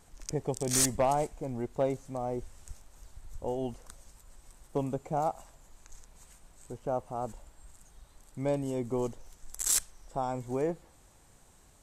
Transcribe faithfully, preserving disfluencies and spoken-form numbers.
pick up a new bike and replace my old Thundercat, which I've had many a good times with.